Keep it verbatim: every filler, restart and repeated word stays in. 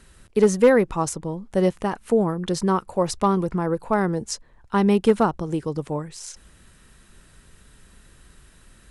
It is very possible that if that form does not correspond with my requirements, I may give up a legal divorce.